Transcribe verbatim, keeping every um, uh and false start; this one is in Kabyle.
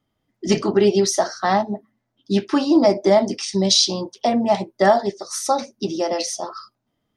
deg ubrid-iw s axxam, yewwi-yi nadam deg tmacint armi ɛeddaɣ i teɣsert ideg ara rseɣ.